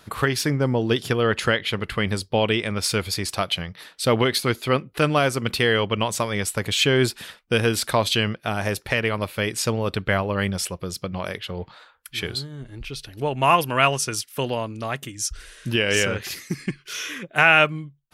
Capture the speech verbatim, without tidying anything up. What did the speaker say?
increasing the molecular attraction between his body and the surface he's touching. So it works through th- thin layers of material, but not something as thick as shoes. That his costume uh, has padding on the feet, similar to ballerina slippers, but not actual shoes. Ah, interesting. Well, Miles Morales is full on Nikes. Yeah, yeah. So, um,